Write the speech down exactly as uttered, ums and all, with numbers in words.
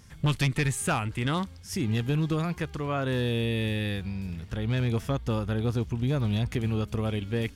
molto interessanti, no? Sì, mi è venuto anche a trovare, tra i meme che ho fatto, tra le cose che ho pubblicato, mi è anche venuto a trovare il vecchio